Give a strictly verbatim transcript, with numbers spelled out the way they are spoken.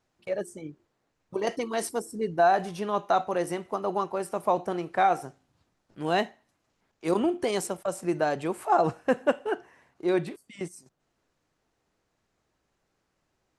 Que era assim, mulher tem mais facilidade de notar, por exemplo, quando alguma coisa está faltando em casa, não é? Eu não tenho essa facilidade, eu falo. Eu difícil.